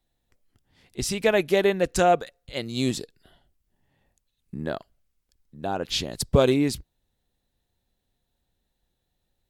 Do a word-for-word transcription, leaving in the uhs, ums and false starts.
Is he going to get in the tub and use it? No, not a chance. But he is